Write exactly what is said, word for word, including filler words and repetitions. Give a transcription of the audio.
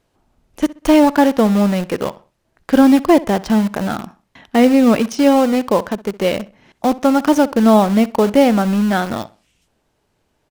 絶対わかると思うねんけど。黒猫やったらちゃうんかな。あゆみも一応猫を飼ってて、夫の家族の猫で、まあみんなあの、